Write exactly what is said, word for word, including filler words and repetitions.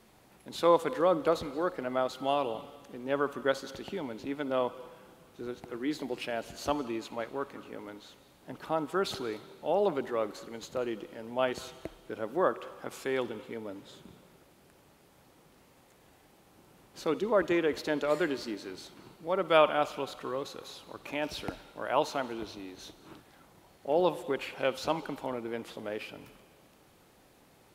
And so if a drug doesn't work in a mouse model, it never progresses to humans, even though there's a reasonable chance that some of these might work in humans. And conversely, all of the drugs that have been studied in mice that have worked have failed in humans. So do our data extend to other diseases? What about atherosclerosis, or cancer, or Alzheimer's disease, all of which have some component of inflammation?